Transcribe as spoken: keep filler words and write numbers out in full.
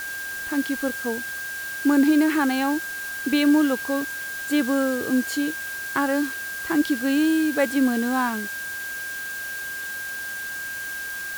थांखिफोरखौ मोनहैनो हानायाव बे मुलुगखौ जेबो ओंथि आरो थांखि गैयै बायदि मोनो आं।